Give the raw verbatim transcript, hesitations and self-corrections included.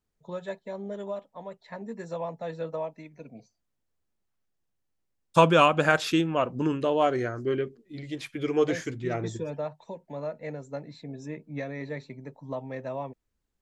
Yapılacak yanları var ama kendi dezavantajları da var diyebilir miyiz? Tabii abi, her şeyin var. Bunun da var yani. Böyle ilginç bir duruma Neyse düşürdü biz bir yani süre bizi. daha korkmadan en azından işimizi yarayacak şekilde kullanmaya devam